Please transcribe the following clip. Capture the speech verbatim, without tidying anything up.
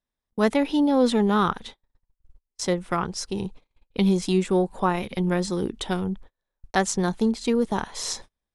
"Whether he knows or not," said Vronsky, in his usual quiet and resolute tone, "that's nothing to do with us."